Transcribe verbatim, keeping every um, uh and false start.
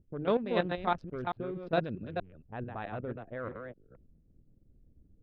For no man prospers so suddenly as by other error.